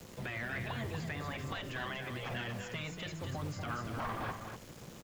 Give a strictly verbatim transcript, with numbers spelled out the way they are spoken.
Bayer and his family fled Germany to the United States just before the start of World War